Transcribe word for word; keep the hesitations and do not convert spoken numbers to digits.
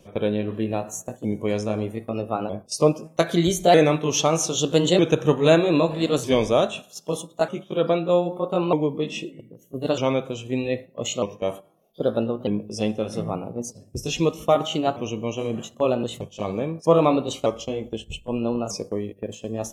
na terenie Lublina z takimi pojazdami wykonywane. Stąd taki list daje nam tu szansę, że będziemy te problemy mogli rozwiązać w sposób taki, które będą potem mogły być wdrażane też w innych ośrodkach, które będą tym zainteresowane. Więc jesteśmy otwarci na to, że możemy być polem doświadczalnym. Sporo mamy doświadczeń, gdyż przypomnę u nas jako pierwsze miasto